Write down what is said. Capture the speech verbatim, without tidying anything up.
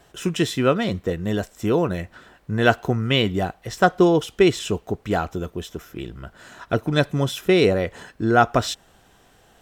successivamente nell'azione, nella commedia, è stato spesso copiato da questo film. Alcune atmosfere, la passione